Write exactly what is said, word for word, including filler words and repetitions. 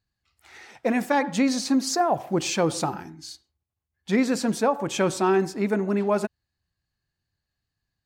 And in fact, Jesus himself would show signs. Jesus himself would show signs even when he wasn't